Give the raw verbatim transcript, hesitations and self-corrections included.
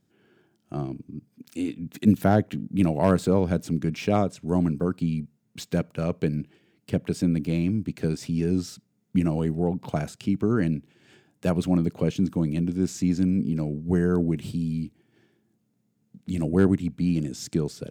Um, it, in fact, you know, R S L had some good shots. Roman Berkey stepped up and kept us in the game because he is, you know, a world-class keeper. And that was one of the questions going into this season. You know, where would he, you know, where would he be in his skill set?